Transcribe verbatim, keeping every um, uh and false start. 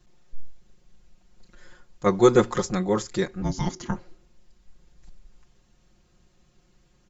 погода в красногорске на завтра